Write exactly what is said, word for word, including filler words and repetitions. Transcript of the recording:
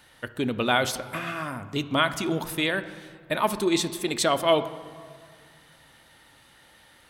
kunnen beluisteren. Ah, dit maakt hij ongeveer. En af en toe is het, vind ik zelf ook,